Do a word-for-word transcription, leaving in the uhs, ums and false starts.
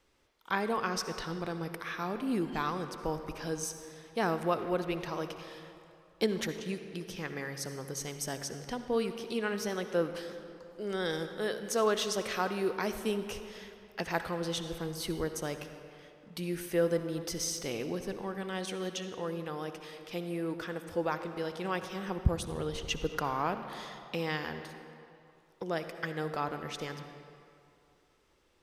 I don't ask a ton, but I'm like, how do you balance both? Because yeah, of what what is being taught, like in the church, you you can't marry someone of the same sex in the temple. You can, you know what I'm saying? Like the uh, so it's just like, how do you? I think I've had conversations with friends too, where it's like, do you feel the need to stay with an organized religion, or you know, like, can you kind of pull back and be like, you know, I can't have a personal relationship with God, and like I know God understands